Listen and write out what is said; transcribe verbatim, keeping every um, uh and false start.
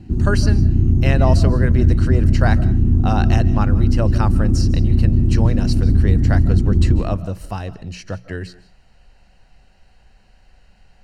person, and also we're going to be at the Creative Track uh, at Modern Retail Conference, and you can join us for the Creative Track because we're two of the five instructors.